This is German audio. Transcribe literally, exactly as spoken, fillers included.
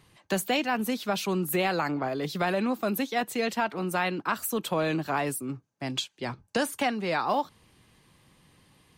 Das Date an sich war schon sehr langweilig, weil er nur von sich erzählt hat und seinen ach so tollen Reisen. Mensch, ja, das kennen wir ja auch.